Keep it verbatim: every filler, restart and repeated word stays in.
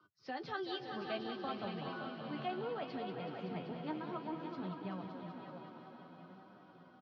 想創業，會計妹幫到你。會計妹為創業人士提供一蚊開工資創業優惠。